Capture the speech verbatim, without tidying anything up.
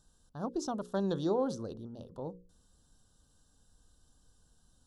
I hope he's not a friend of yours, Lady Mabel.